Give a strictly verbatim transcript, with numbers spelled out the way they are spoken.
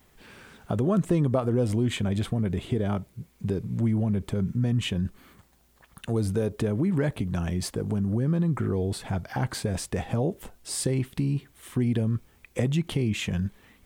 Uh, the one thing about the resolution I just wanted to hit out that we wanted to mention was that uh, we recognize that when women and girls have access to health, safety, freedom, education,